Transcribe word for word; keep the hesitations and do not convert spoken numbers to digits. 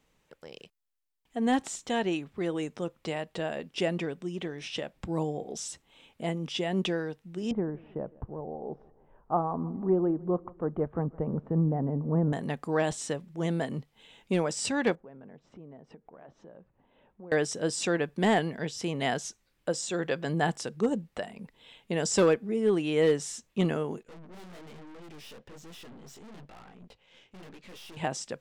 And that study really looked at uh, gender leadership roles, and gender leadership roles um, really look for different things in men and women. Aggressive women, you know, assertive women are seen as aggressive, whereas assertive men are seen as assertive, and that's a good thing. You know, so it really is, you know, a woman in leadership position is in a bind, you know, because she has to